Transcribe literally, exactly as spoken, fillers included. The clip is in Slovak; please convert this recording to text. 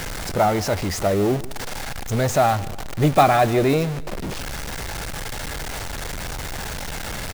Správy sa chystajú. Sme sa vyparádili.